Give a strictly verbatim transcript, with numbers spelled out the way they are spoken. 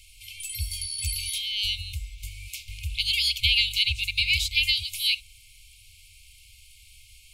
I literally can hang out with anybody. Maybe I should hang out with, like,